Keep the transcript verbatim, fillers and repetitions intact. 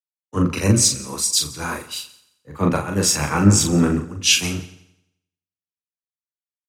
und grenzenlos zugleich. Er konnte alles heranzoomen und schwenken.